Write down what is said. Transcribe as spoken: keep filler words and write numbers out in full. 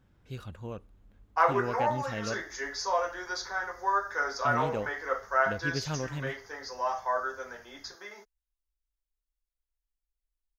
พี่ขอโทษพี่รู้ว่าแกต้องใช้รถอันนี้เดี๋ยวเดี๋ยวพี่ไปเช่ารถให้ไหม